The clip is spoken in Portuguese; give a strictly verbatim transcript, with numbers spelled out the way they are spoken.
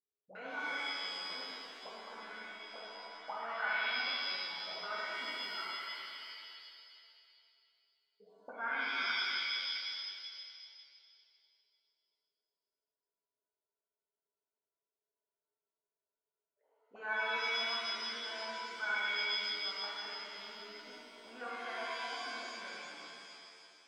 E aí eu tenho uma amiga, a gente vai jogar esse vídeo e eu quero conscientemente.